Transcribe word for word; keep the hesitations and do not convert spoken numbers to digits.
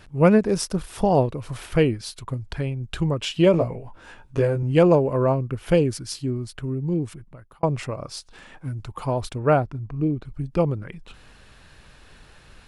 When it is the fault of a face to contain too much yellow, then yellow around the face is used to remove it by contrast and to cause the red and blue to predominate.